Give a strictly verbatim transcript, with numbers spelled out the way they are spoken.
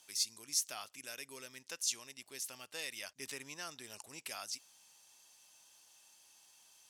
ai singoli stati la regolamentazione di questa materia, determinando in alcuni casi